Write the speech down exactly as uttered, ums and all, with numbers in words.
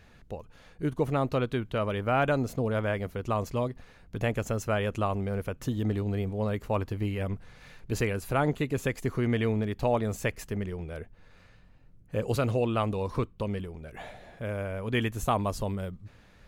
Utgå från antalet utövare i världen, den snåriga vägen för ett landslag. Betänk att sen Sverige är ett land med ungefär tio miljoner invånare i kvalet till V M. Besegrades Frankrike sextiosju miljoner, Italien sextio miljoner. Eh, och sen Holland då sjutton miljoner. Eh, och det är lite samma som eh,